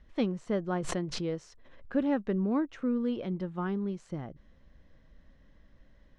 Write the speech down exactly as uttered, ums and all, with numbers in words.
Nothing, said Licentius, could have been more truly and divinely said.